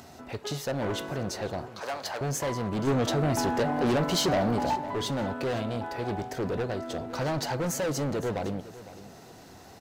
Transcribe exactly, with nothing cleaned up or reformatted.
백칠십삼 에 오십팔인 제가 가장 작은 사이즈인 미디움을 착용했을 때 이런 핏이 나옵니다. 보시면 어깨 라인이 되게 밑으로 내려가 있죠. 가장 작은 사이즈인데도 말입니다.